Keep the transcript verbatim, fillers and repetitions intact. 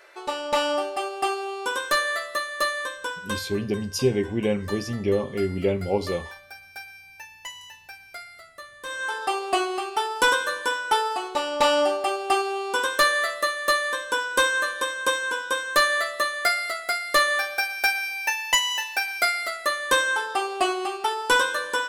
Il se lie d'amitié avec Wilhelm Boesinger et Wilhelm Roser.